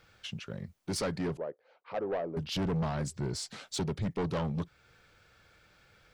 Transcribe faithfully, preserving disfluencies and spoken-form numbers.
train. This idea of like, how do I legitimize this so that people don't look